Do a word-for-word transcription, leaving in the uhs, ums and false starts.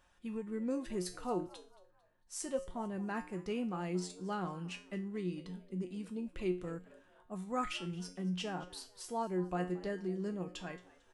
He would remove his coat, sit upon a macadamized lounge, and read, in the evening paper, of Russians and Japs slaughtered by the deadly linotype,